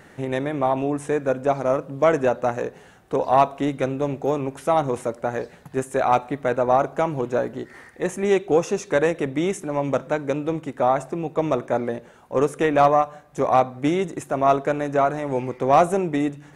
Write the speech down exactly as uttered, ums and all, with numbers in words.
महीने में मामूल से दर्जा हरारत बढ़ जाता है तो आपकी गंदम को नुकसान हो सकता है, जिससे आपकी पैदावार कम हो जाएगी। इसलिए कोशिश करें कि बीस नवंबर तक गंदम की काश्त मुकम्मल कर लें। और उसके अलावा जो आप बीज इस्तेमाल करने जा रहे हैं वो मुतवाज़न बीज